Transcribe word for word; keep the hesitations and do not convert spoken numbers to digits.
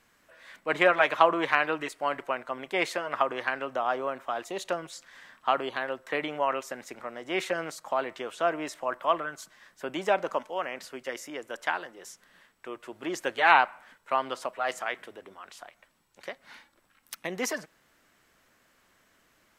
But here, like, how do we handle this point-to-point communication? How do we handle the I O and file systems? How do we handle threading models and synchronizations, quality of service, fault tolerance? So these are the components which I see as the challenges to, to bridge the gap from the supply side to the demand side. Okay? And this is